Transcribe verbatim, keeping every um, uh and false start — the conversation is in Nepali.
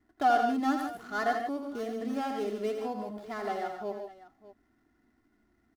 टर्मिनस भारतको केन्द्रीय रेलवेको मुख्यालय हो।